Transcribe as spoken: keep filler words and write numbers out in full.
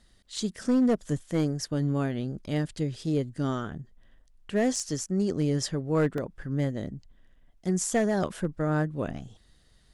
She cleaned up the things one morning after he had gone, dressed as neatly as her wardrobe permitted, and set out for Broadway.